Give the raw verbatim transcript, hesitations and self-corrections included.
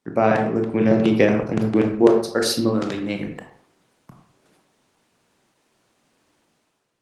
whereby Laguna Niguel and Laguna Woods are similarly named.